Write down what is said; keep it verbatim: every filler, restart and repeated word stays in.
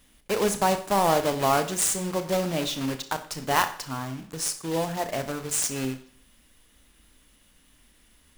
It was by far the largest single donation which up to that time the school had ever received.